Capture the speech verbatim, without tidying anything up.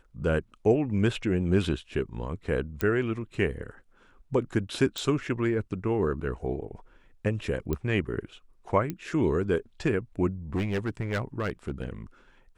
that old Mister and Missus Chipmunk had very little care, but could sit sociably at the door of their hole and chat with neighbors, quite sure that Tip would bring everything out right for them,